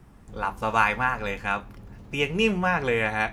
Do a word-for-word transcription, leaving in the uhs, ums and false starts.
หลับสบายมากเลยครับเตียงนิ่มมากเลยฮะ